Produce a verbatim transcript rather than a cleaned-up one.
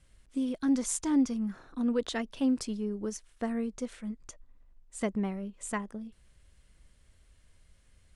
"The understanding on which I came to you was very different," said Mary sadly.